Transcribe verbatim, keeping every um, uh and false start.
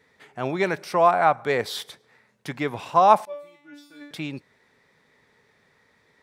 And we're going to try our best to give half of Hebrews thirteen